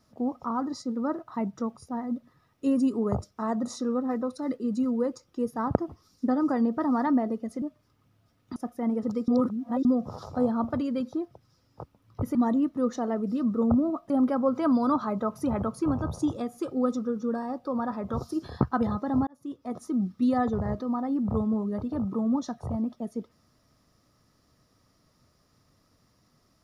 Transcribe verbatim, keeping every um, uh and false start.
को आर्द्र silver hydroxide ए जी O H आर्द्र सिल्वर हाइड्रोक्साइड ए जी ओ एच के साथ गर्म करने पर हमारा मैलिक एसिड सक्सेनिक एसिड देखिए ब्रोमो। और यहाँ पर ये देखिए इसे हमारी ये प्रयोगशाला विधि है ब्रोमो से हम क्या बोलते हैं मोनो हाइड्रोक्सी हाइड्रोक्सी मतलब सी एच से ओ एच जुड़ा है तो हमारा हाइड्रोक्सी। अब यहाँ पर हमारा सी एच से बी आर जुड़ा है तो हमारा ये ब्रोमो हो गया। ठीक है, ब्रोमो सक्सेनिक एसिड।